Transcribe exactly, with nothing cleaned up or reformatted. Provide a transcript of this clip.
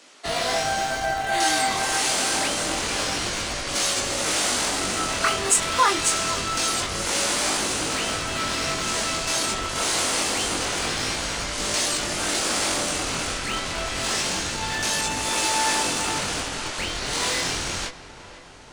I must fight!